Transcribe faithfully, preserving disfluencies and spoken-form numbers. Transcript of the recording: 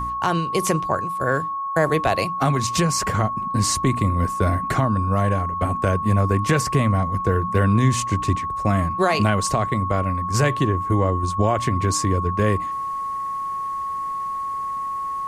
um, it's important for, for everybody. I was just car- speaking with uh, Carmen Rideout about that. You know, they just came out with their, their new strategic plan. Right. And I was talking about an executive who I was watching just the other day.